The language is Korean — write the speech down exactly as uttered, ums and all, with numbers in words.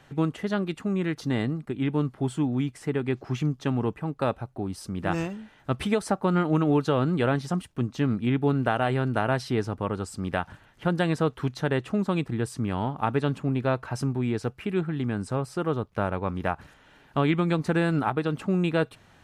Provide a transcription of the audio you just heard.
일본 최장기 총리를 지낸 그 일본 보수 우익 세력의 구심점으로 평가받고 있습니다. 네. 피격 사건은 오늘 오전 열한 시 삼십 분쯤 일본 나라현 나라시에서 벌어졌습니다. 현장에서 두 차례 총성이 들렸으며 아베 전 총리가 가슴 부위에서 피를 흘리면서 쓰러졌다라고 합니다. 어, 일본 경찰은 아베 전 총리가